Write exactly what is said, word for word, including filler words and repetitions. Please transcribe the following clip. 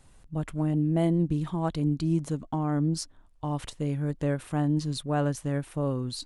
But when men be hot in deeds of arms, oft they hurt their friends as well as their foes.